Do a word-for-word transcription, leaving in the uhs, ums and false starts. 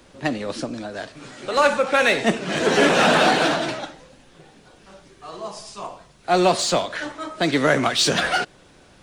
penny or something like that. The life of a penny. A lost sock. A lost sock. Thank you very much, sir.